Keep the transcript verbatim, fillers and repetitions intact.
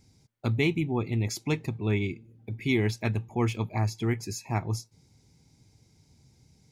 A baby boy inexplicably appears at the porch of Asterix's house.